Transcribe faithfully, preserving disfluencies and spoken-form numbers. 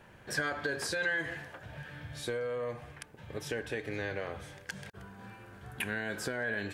Top dead center. So let's start taking that off. Alright, sorry I didn't